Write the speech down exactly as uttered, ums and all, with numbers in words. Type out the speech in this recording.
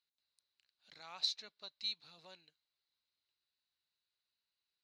Rashtrapati Bhavan